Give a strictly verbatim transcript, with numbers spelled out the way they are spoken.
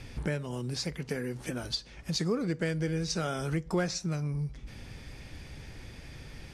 depend on the Secretary of Finance. And siguro depende rin sa request ng